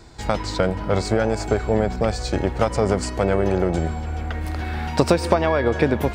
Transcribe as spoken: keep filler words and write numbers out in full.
Doświadczeń, rozwijanie swoich umiejętności i praca ze wspaniałymi ludźmi. To coś wspaniałego, kiedy po